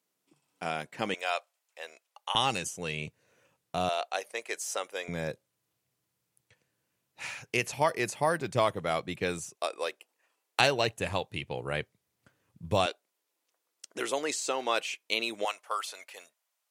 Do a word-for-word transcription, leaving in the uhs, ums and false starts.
uh, coming up. And honestly, uh, I think it's something that it's hard. It's hard to talk about because, uh, like, I like to help people, right? But there's only so much any one person can